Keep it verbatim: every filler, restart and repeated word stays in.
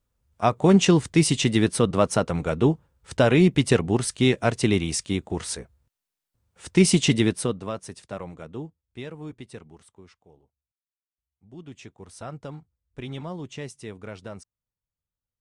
Окончил в тысяча девятьсот двадцатом году вторые петербургские артиллерийские курсы. В тысяча девятьсот двадцать втором году первую петербургскую школу. Будучи курсантом, принимал участие в гражданской